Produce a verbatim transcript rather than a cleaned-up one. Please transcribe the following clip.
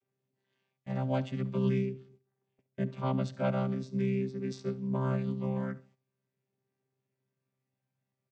And I want you to believe that Thomas got on his knees and he said, my Lord